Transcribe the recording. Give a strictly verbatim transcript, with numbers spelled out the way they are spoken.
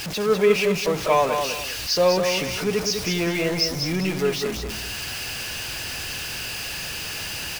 to revision for college, so she could experience university.